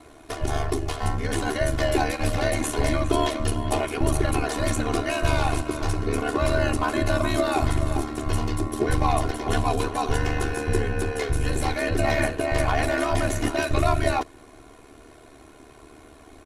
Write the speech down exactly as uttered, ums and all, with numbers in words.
Y esta gente ahí en el Face, en YouTube, para que busquen a la Iglesia Colombiana. Y recuerden, manita arriba. Huepa, huepa, huepa. Y esa gente ahí en el Hombre Esquina de Colombia.